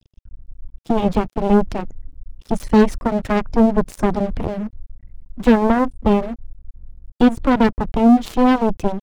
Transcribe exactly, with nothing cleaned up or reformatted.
He ejaculated, his face contracting with sudden pain. Your love, then, is but a potentiality